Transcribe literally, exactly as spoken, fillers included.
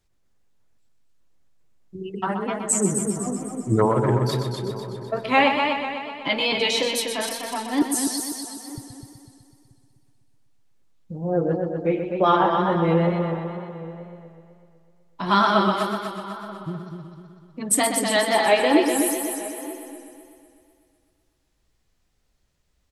The audience? No audience. Okay. Any additions or comments? Oh, that's a great plot in a minute. Um, consent agenda items?